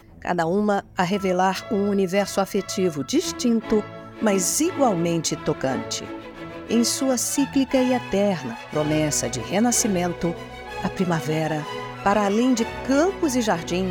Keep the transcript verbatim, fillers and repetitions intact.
cada uma a revelar um universo afetivo distinto, mas igualmente tocante. Em sua cíclica e eterna promessa de renascimento, a primavera, para além de campos e jardins,